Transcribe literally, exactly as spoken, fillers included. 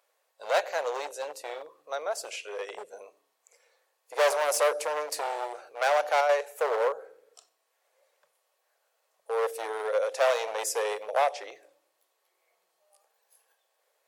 And that kind of leads into my message today even. If you guys want to start turning to Malachi four, or if you're Italian, they say Malachi.